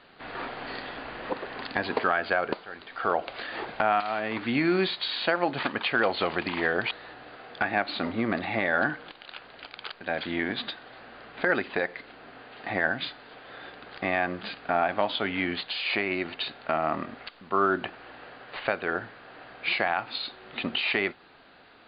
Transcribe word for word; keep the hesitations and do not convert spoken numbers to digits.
As it dries out, it's starting to curl. Uh, I've used several different materials over the years. I have some human hair that I've used, fairly thick hairs, and uh, I've also used shaved um, bird feather shafts. You can shave